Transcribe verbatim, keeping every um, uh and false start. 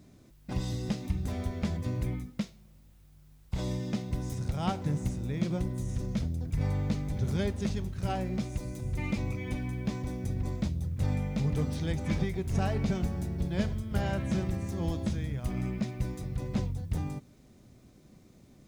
Das Rad des Lebens dreht sich im Kreis. Gut und schlechte Zeiten im Herzensozean.